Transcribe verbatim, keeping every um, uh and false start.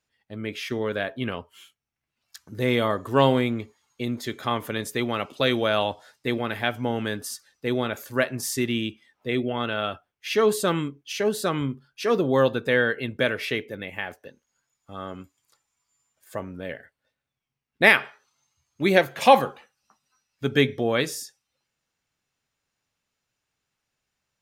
and make sure that, you know, they are growing into confidence. They want to play well. They want to have moments. They want to threaten City. They want to show some, show some, show the world that they're in better shape than they have been um, from there. Now, we have covered the big boys.